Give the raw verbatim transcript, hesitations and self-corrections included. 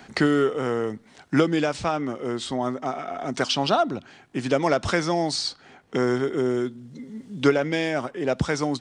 que euh, l'homme et la femme euh, sont in interchangeables. Évidemment, la présence euh, euh, de la mère et la présence